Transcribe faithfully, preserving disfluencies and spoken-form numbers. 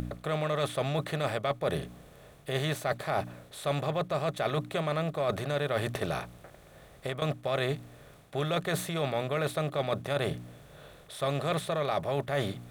ଆକ୍ରମଣର ସମ୍ମୁଖୀନ ହେବା ପରେ ଏହି ଶାଖା ସମ୍ଭବତଃ ଚାଲୁକ୍ୟମାନଙ୍କ ଅଧୀନରେ ରହିଥିଲା ଏବଂ ପରେ ପୁଲକେଶୀ ଓ ମଙ୍ଗଳେଶଙ୍କ ମଧ୍ୟରେ ସଂଘର୍ଷର ଲାଭ ଉଠାଇ